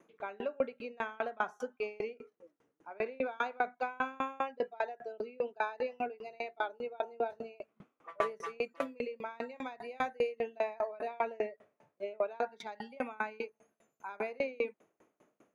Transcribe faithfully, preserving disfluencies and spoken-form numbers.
കള്ളു കുടിക്കുന്ന ആള് ബസ് കയറി അവര് വായി വെക്കാണ്ട് പല തെറിയും കാര്യങ്ങളും ഇങ്ങനെ പറഞ്ഞു പറഞ്ഞു പറഞ്ഞ് ഒരു സീറ്റും മിലി മാന്യ മര്യാദയിലുള്ള ഒരാള് ഒരാൾക്ക് ശല്യമായി അവര്